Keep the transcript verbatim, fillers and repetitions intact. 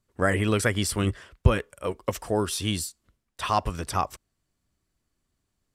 right? He looks like he's swinging, but of course he's top of the top.